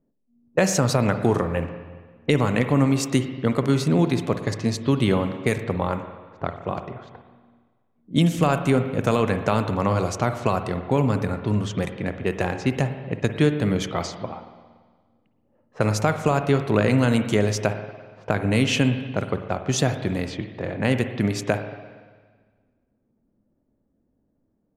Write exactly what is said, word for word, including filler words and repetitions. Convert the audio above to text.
Tässä on Sanna Kurronen, Evan ekonomisti, jonka pyysin uutispodcastin studioon kertomaan stagflaatiosta. Inflaation ja talouden taantuman ohella stagflaation kolmantena tunnusmerkkinä pidetään sitä, että työttömyys kasvaa. Sana stagflaatio tulee englannin kielestä. Stagnation tarkoittaa pysähtyneisyyttä ja näivettymistä.